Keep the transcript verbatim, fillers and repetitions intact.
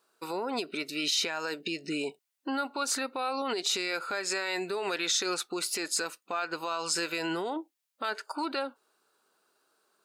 Вонь предвещала беды. Но после полуночи хозяин дома решил спуститься в подвал за вином. Откуда?